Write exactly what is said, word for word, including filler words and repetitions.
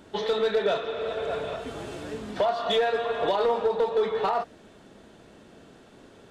hostel में जगह, first year वालों को तो कोई खास